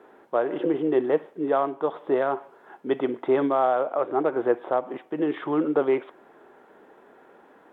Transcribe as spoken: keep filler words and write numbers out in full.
weil ich mich in den letzten Jahren doch sehr mit dem Thema auseinandergesetzt habe. Ich bin in Schulen unterwegs.